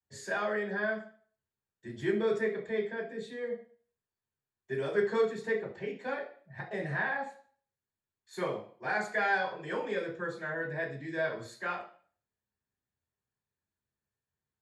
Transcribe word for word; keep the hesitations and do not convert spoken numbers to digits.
his salary in half? Did Jimbo take a pay cut this year? Did other coaches take a pay cut in half? So, last guy, the only other person I heard that had to do that was Scott